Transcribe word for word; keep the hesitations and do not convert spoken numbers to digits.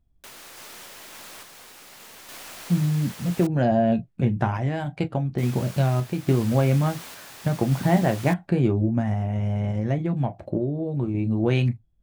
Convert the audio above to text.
Ừm, nói chung là hiện tại á, cái công ty của ờ, cái trường của em á, nó cũng khá là gắt cái vụ mà lấy dấu mộc của người người quen.